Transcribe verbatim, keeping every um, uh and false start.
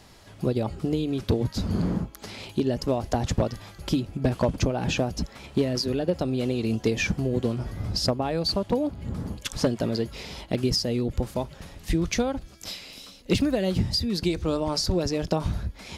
vagy a némítót, illetve a touchpad ki bekapcsolását jelző ledet, amilyen érintés módon szabályozható. Szerintem ez egy egészen jó pofa feature. És mivel egy szűzgépről van szó, ezért a